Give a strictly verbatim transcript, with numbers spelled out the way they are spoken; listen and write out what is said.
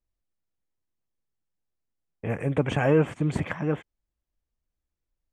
يعني انت مش عارف تمسك حاجة في...